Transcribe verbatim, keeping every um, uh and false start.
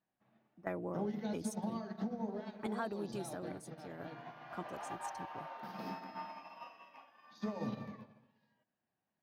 their world, basically. And how do we do so in a secure, complex, sensitive way? So,